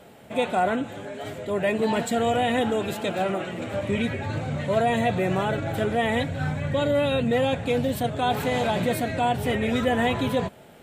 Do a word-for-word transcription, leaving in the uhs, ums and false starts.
के कारण तो डेंगू मच्छर हो रहे हैं, लोग इसके कारण पीड़ित हो रहे हैं, बीमार चल रहे हैं। पर मेरा केंद्र सरकार से, राज्य सरकार से निवेदन है कि जब